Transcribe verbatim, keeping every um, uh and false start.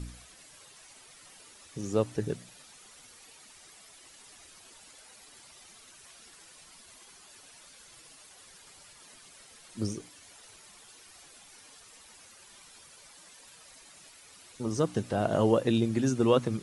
بالظبط كده. بز- بالظبط. انت هو الانجليزي دلوقتي